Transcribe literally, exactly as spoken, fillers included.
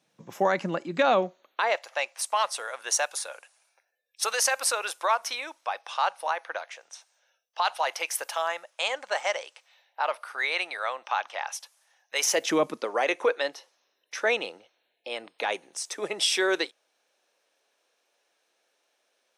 But before I can let you go, I have to thank the sponsor of this episode. So this episode is brought to you by Podfly Productions. Podfly takes the time and the headache out of creating your own podcast. They set you up with the right equipment, training, and guidance to ensure that